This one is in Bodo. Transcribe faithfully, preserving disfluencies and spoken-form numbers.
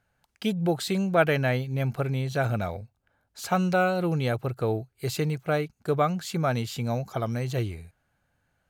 किकबक्सिंग बादायनाय नेमफोरनि जाहोनाव, सान्डा रौनियाफोरखौ एसेनिफ्राय गोबां सिमानि सिङाव खालामनाय जायो।